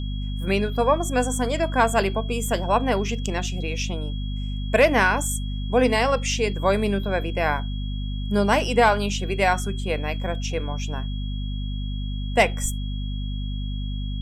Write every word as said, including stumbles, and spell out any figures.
V minútovom sme zasa nedokázali popísať hlavné úžitky našich riešení. Pre nás boli najlepšie dvojminútové videá, no najideálnejšie videá sú tie najkratšie možné. Text.